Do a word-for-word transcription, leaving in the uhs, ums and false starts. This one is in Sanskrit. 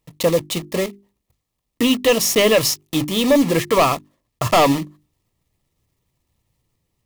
चलच्चित्रे पीटर् सेलर्स् इतीमं दृष्ट्वा अहम्